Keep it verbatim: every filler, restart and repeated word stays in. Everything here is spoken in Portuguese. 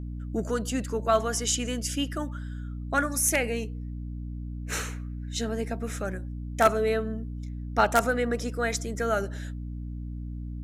o conteúdo com o qual vocês se identificam ou não me seguem. Já me dei cá para fora. Estava mesmo, pá, estava mesmo aqui com esta entalada.